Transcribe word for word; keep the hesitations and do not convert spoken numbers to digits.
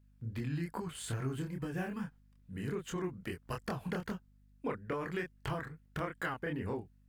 दिल्लीको सरोजनी बजारमा मेरो छोरो बेपत्ता हुँदा त म डरले थरथर कापेँ नि हौ।